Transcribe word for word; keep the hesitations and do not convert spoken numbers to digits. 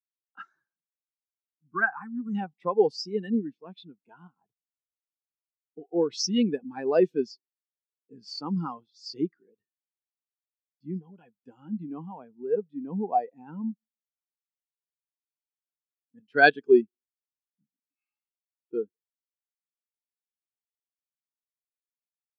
Brett, I really have trouble seeing any reflection of God. Or, or seeing that my life is, is somehow sacred. Do you know what I've done? Do you know how I live? Do you know who I am? And tragically, the